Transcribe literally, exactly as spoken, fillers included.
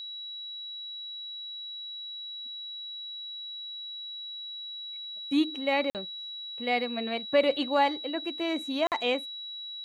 Sí, claro, claro, Manuel. Pero igual lo que te decía es